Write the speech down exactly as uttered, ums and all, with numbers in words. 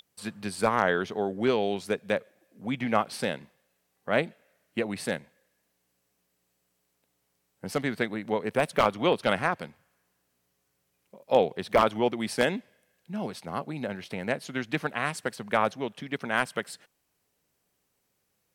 desires or wills that, that we do not sin, right? Yet we sin. And some people think, well, if that's God's will, it's going to happen. Oh, it's God's will that we sin? No, it's not. We understand that. So there's different aspects of God's will, two different aspects